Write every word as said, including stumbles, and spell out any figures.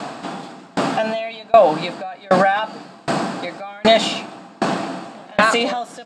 And there you go. You've got your wrap, your garnish, and see how simple